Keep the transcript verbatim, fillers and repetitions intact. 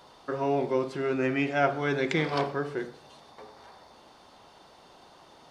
hole and go through, and they meet halfway. They came out perfect.